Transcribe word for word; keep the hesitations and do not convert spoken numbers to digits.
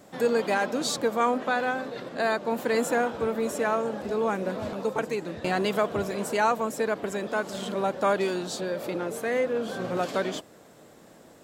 Delegados que vão para a Conferência Provincial de Luanda, do partido. A nível provincial vão ser apresentados os relatórios financeiros, os relatórios